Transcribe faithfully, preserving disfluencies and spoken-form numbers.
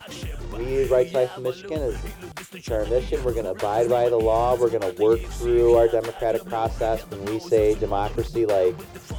We, Rights Life in Michigan, is it's our mission. We're going to abide by the law. We're going to work through our democratic process. When we say democracy, like